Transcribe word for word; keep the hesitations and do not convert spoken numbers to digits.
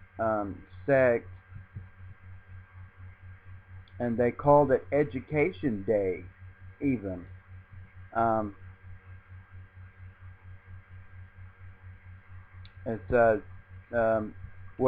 um, sect, and they called it Education Day even. Um, it says um,